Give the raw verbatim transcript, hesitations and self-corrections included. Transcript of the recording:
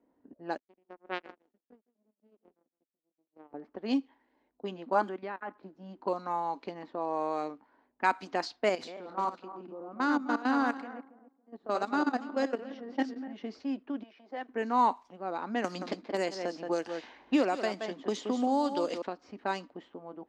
La devi lavorare gli altri, quindi quando gli altri dicono, che ne so, capita spesso, no, che dicono: "Mamma, ah, che ne so, la mamma di quello dice sempre dice sì, tu dici sempre no." Dico: "Vabbè, a me non mi interessa di quel io la penso in questo modo e fa si fa in questo modo